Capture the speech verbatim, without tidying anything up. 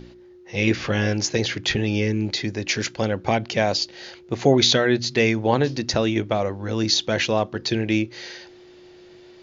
Hey friends, thanks for tuning in to the Church Planner Podcast. Before we started today, wanted to tell you about a really special opportunity